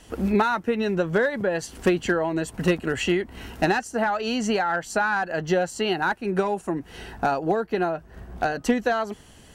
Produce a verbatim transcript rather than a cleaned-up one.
in my opinion, the very best feature on this particular chute, and that's how easy our side adjusts in. I can go from uh, working a, a two thousand